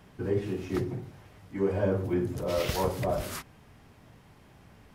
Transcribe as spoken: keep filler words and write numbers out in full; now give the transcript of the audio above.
relationship you have with uh, God's Father.